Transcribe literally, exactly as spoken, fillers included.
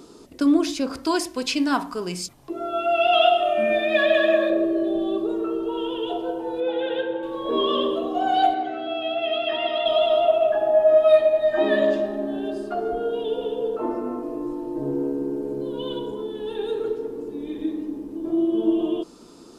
Тому що хтось починав колись.